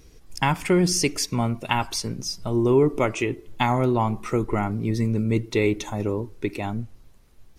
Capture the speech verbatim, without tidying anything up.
After a six-month absence, a lower-budget, hour-long program using the midday title began.